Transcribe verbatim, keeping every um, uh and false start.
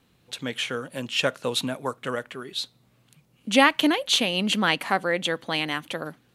to make sure and check those network directories. Jack, can I change my coverage or plan after